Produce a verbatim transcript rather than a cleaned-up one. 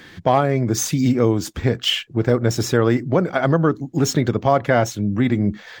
buying the C E O's pitch without necessarily one. I remember listening to the podcast and reading